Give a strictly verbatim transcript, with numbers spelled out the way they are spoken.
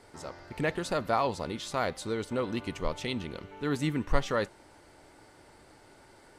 up. The connectors have valves on each side, so there is no leakage while changing them. There is even pressurized